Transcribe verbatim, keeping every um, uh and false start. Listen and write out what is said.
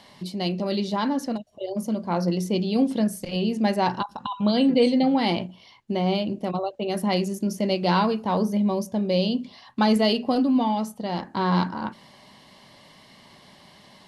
né? Então ele já nasceu na França, no caso, ele seria um francês, mas a, a- a mãe dele não é, né? Então ela tem as raízes no Senegal e tal, os irmãos também. Mas aí quando mostra a,